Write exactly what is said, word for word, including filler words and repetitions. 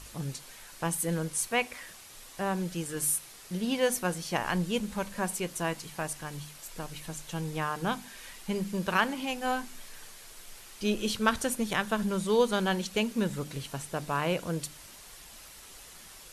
Und was Sinn und Zweck ähm, dieses Liedes, was ich ja an jedem Podcast jetzt seit, ich weiß gar nicht, glaube ich fast schon ein Jahr, ne, hinten dran hänge, die, ich mache das nicht einfach nur so, sondern ich denke mir wirklich was dabei und